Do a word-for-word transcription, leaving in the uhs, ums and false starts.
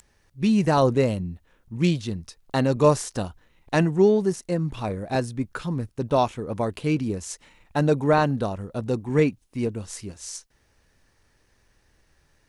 Be thou then regent and Augusta, and rule this empire as becometh the daughter of Arcadius, and the granddaughter of the great Theodosius.